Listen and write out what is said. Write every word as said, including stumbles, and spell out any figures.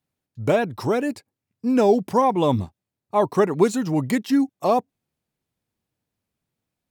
Bad credit? No problem. Our credit wizards will get you up